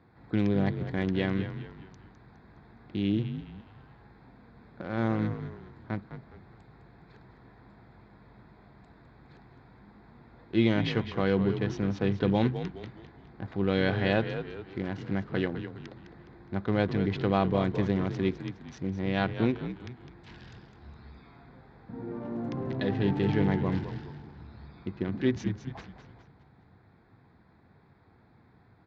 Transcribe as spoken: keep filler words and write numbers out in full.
Aku nunggu lagi setengah jam. Di um, igen, sokkal jobb, hogyha ezt a szadik dobom. Ne foglalja a helyet, és igen, ezt meghagyom. Na, akkor mehetünk is tovább, a tizennyolcadik szintnél jártunk. Elfelítésből megvan. Itt jön Fritz.